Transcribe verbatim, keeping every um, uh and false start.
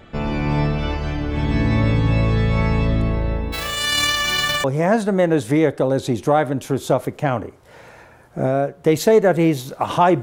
Well, he has them in his vehicle as he's driving through Suffolk County. Uh, they say that he's a high